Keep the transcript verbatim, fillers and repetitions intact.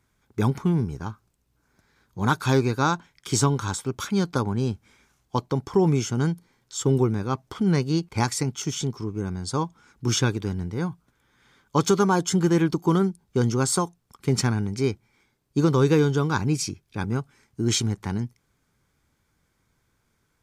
명품입니다. 워낙 가요계가 기성 가수들 판이었다 보니 어떤 프로뮤지션은 송골매가 풋내기 대학생 출신 그룹이라면서 무시하기도 했는데요. 어쩌다 마주친 그대를 듣고는 연주가 썩 괜찮았는지 이거 너희가 연주한 거 아니지? 라며 의심했다는